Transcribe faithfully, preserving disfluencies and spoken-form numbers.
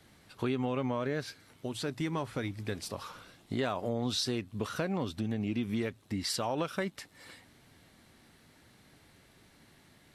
Goeiemôre Marius. Ons het 'n tema vir hierdie Dinsdag. Ja, ons het begin, ons doen in hierdie week die saligheid.